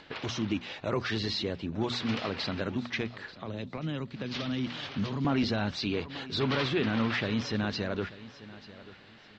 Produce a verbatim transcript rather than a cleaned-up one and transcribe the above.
Osudy. Rok šesťdesiaty ôsmy Alexander Dubček, ale aj plané roky tzv. Normalizácie zobrazuje na novšia inscenácia Radoš